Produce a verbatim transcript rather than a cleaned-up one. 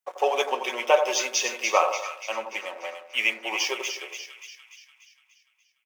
fou de continuïtat desincentivat en un primer moment i d'impulsió després.